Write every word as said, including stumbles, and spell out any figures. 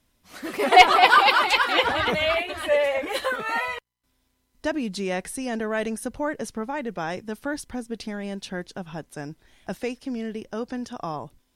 Amazing. W G X C underwriting support is provided by the First Presbyterian Church of Hudson, a faith community open to all.